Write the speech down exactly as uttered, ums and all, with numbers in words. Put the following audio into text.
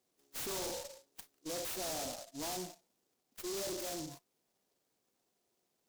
So let's uh, one, two again.